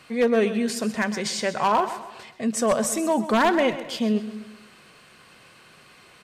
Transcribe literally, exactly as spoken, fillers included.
regular use, sometimes they shed off. And so a single garment can